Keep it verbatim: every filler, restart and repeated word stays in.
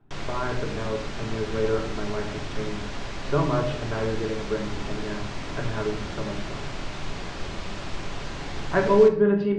five, but now ten years later, my life has changed so much, and now you're getting a brand new Kenny. I'm having so much fun. I've always been a team